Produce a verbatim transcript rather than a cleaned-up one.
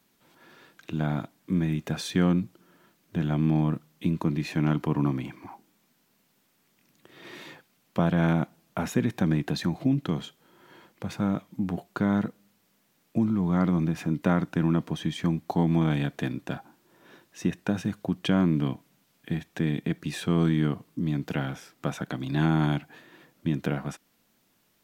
la meditación del amor incondicional por uno mismo. Para hacer esta meditación juntos, vas a buscar un lugar donde sentarte en una posición cómoda y atenta. Si estás escuchando este episodio mientras vas a caminar, mientras vas